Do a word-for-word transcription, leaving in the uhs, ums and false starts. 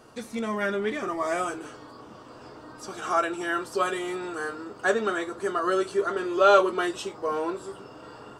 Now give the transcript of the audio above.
Just, you know, random video in a while, and it's fucking hot in here. I'm sweating, and I think my makeup came out really cute. I'm in love with my cheekbones.